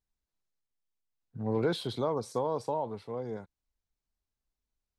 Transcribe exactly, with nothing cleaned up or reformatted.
ما بغشش، لا بس هو صعب شوية.